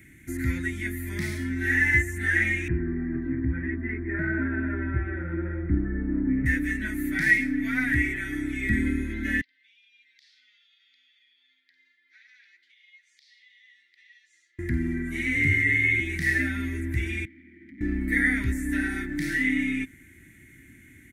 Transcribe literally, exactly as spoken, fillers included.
Calling your phone last night, but you wouldn't pick up. Are we having a fight? Why don't you let me know? I can't stand this. It ain't healthy. Girl, stop playing.